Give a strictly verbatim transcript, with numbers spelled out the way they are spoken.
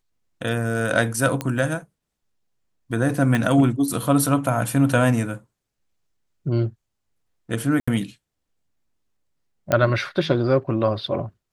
آه، أجزاؤه كلها، بداية من أول جزء خالص اللي هو بتاع ألفين وثمانية ده. مم. الفيلم جميل. انا ما شفتش اجزاء كلها الصراحه.